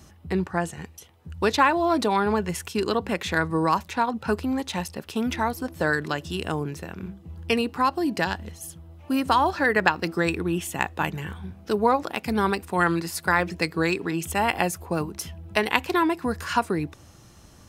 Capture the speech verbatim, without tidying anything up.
and present, which I will adorn with this cute little picture of a Rothschild poking the chest of King Charles the Third like he owns him. And he probably does. We've all heard about the Great Reset by now. The World Economic Forum described the Great Reset as, quote, an economic recovery